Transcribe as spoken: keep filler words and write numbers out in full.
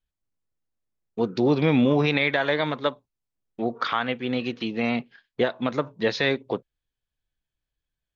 वो दूध में मुंह ही नहीं डालेगा, मतलब वो खाने पीने की चीजें, या मतलब जैसे कुछ